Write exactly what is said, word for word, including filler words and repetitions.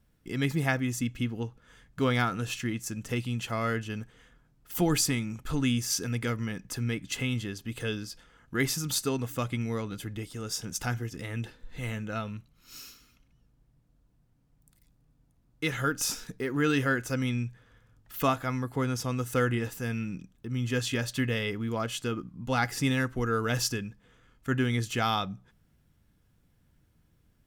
it makes me happy to see people going out in the streets and taking charge and forcing police and the government to make changes, because racism's still in the fucking world and it's ridiculous and it's time for it to end. And um, it hurts. It really hurts. I mean, fuck, I'm recording this on the thirtieth, and I mean, just yesterday we watched a black C N N reporter arrested for doing his job.